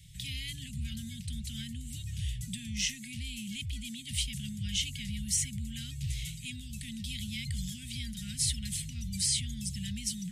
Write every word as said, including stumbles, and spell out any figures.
Le gouvernement tente à nouveau de juguler l'épidémie de fièvre hémorragique à virus Ebola et Morgan Guiriec reviendra sur la foire aux sciences de la Maison Blanche.